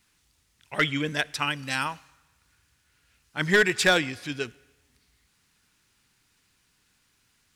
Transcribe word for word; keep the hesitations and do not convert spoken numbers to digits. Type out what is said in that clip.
Are you in that time now? I'm here to tell you through the